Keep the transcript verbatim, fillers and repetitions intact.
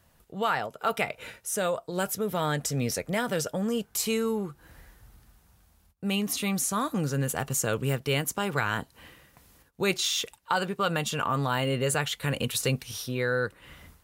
Wild. Okay, so let's move on to music. Now there's only two mainstream songs in this episode. We have Dance by Rat, which other people have mentioned online. It is actually kind of interesting to hear